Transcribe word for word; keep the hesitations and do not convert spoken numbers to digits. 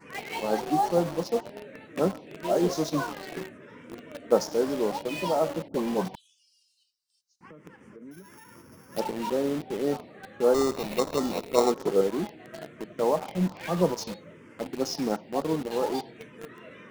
وهديك شوية بصل. ها، أي صوص أنت بتحبه. بس هي دي الوصفة، أنت بقى هتدخل المطبخ جميلة. هتقوم جاي أنت إيه شوية البصل مقطعهم صغيرين وتشوحهم حاجة بسيطة لحد بس ما يحمروا، اللي هو إيه